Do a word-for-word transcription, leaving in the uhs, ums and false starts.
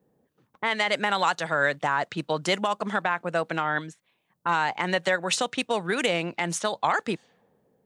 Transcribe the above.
and that it meant a lot to her that people did welcome her back with open arms, uh, and that there were still people rooting and still are people